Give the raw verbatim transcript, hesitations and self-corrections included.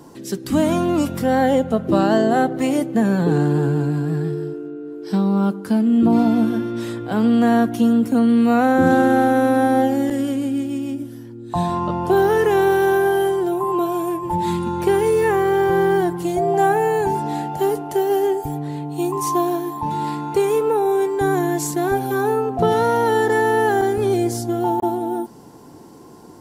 Sa tuwing ika'y papalapit na, hawakan mo ang aking kamay. Para luman ika'y akin na tatalhin sa di mo nasahang paraiso.